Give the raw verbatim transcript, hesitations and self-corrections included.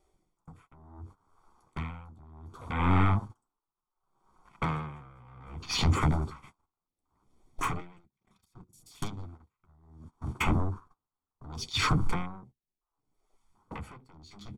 Qu'est-ce qu'il me faut d'autre? Est-ce qu'il faut? En fait, ce qui